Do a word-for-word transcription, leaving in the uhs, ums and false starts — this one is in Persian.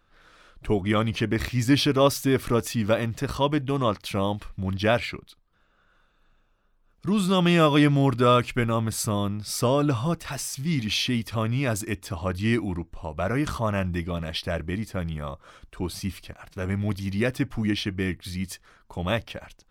طغیانی که به خیزش راست افراطی و انتخاب دونالد ترامپ منجر شد. روزنامه آقای مورداک به نام سان سالها تصویر شیطانی از اتحادیه اروپا برای خوانندگانش در بریتانیا توصیف کرد و به مدیریت پویش برگزیت کمک کرد.